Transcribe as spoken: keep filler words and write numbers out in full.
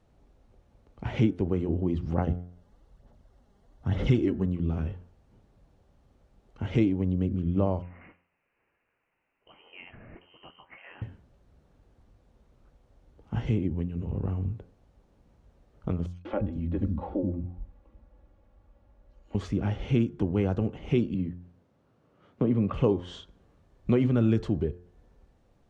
I hate the way you're always right. I hate it when you lie. I hate it when you make me laugh. I hate it when you're not around. And the fact that you didn't call. Well, see, I hate the way I don't hate you. Not even close. Not even a little bit.